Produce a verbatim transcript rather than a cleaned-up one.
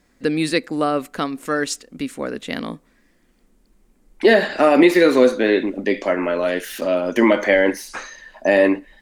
the music love come first before the channel? Yeah, uh, music has always been a big part of my life uh, through my parents. And